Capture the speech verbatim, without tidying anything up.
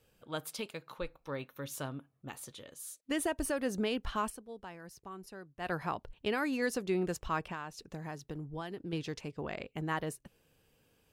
Let's take a quick break for some messages. This episode is made possible by our sponsor, BetterHelp. In our years of doing this podcast, there has been one major takeaway, and that is